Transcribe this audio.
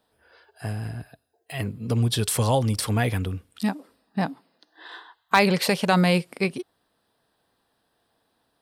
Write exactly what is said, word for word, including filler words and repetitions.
Uh, en dan moeten ze het vooral niet voor mij gaan doen. Ja, ja. Eigenlijk zeg je daarmee, kijk,